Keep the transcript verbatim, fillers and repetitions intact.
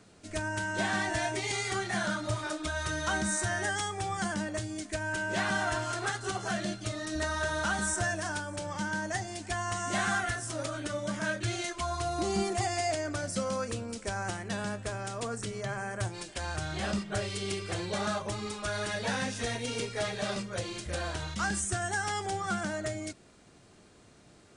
يا نبينا محمد السلام عليك يا رحمة خلق الله السلام عليك يا رسول حبيب نيني مسوينك ناكا وزيارنك لبيك اللهم لا شريك لبيك السلام